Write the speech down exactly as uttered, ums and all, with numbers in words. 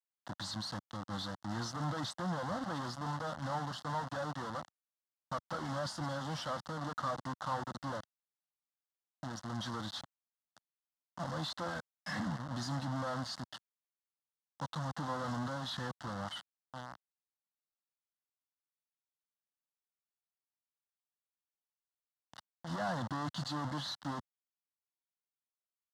Bizim sektörde özellikle. Yazılımda istemiyorlar da yazılımda ne olursan ol gel diyorlar. Hatta üniversite mezun şartını bile kaldırdılar yazılımcılar için. Ama işte bizim gibi mühendislik otomotiv alanında şey yapıyorlar. Yani B iki C bir diye